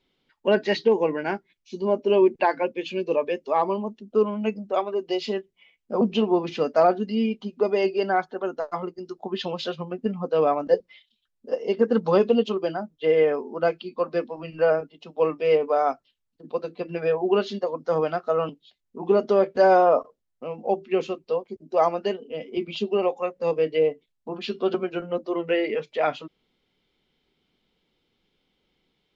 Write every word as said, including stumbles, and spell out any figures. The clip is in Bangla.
ওরা চেষ্টাও করবে না, শুধুমাত্র ওই টাকার পেছনে দৌড়াবে। তো আমার মতে তরুণরা কিন্তু আমাদের দেশের উজ্জ্বল ভবিষ্যৎ। তারা যদি ঠিকভাবে এগিয়ে না আসতে পারে তাহলে কিন্তু খুবই সমস্যার সম্মুখীন হতে হবে আমাদের। এক্ষেত্রে ভয় পেলে চলবে না যে ওরা কি করবে, প্রবীণরা কিছু বলবে বা পদক্ষেপ নেবে, ওগুলো চিন্তা করতে হবে না, কারণ ওগুলো তো একটা উম, অপ্রিয় সত্য। কিন্তু আমাদের এ- এই বিষয়গুলো লক্ষ্য রাখতে হবে যে ভবিষ্যৎ প্রজন্মের জন্য তরুণরাই হচ্ছে আসল